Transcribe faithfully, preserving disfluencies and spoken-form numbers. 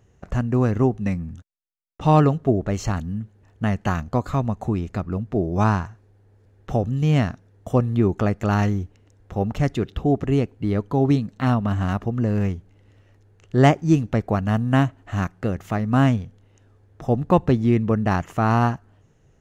ท่านด้วยรูปหนึ่งพอหลวงปู่ไปฉันนายต่างก็เข้ามาคุยกับหลวงปู่ว่าผมเนี่ยคนอยู่ไกลๆผมแค่จุดธูปเรียกเดี๋ยวก็วิ่งอ้าวมาหาผมเลยและยิ่งไปกว่านั้นนะหากเกิดไฟไหม้ผมก็ไปยืนบนดาดฟ้า